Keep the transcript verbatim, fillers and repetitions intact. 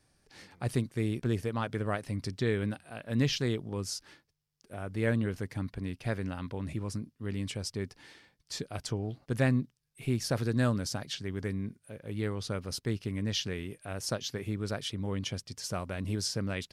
I think the belief that it might be the right thing to do. And uh, initially it was uh, the owner of the company, Kevin Lambourne. He wasn't really interested to, at all. But then he suffered an illness, actually, within a, a year or so of us speaking initially, uh, such that he was actually more interested to sell then. He was a similar age